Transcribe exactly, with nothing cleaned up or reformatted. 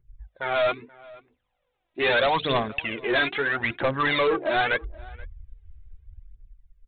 Um, yeah, that was the long key. It entered recovery mode, and it